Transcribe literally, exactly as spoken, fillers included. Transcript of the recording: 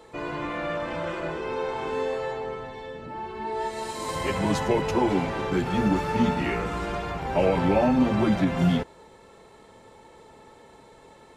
It was foretold that you would be here. Our long-awaited meeting.